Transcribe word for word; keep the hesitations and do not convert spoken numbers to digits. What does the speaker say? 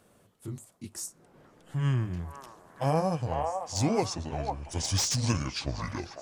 fünf x. Hm. Aha, so ist das also. Was willst du denn jetzt schon wieder?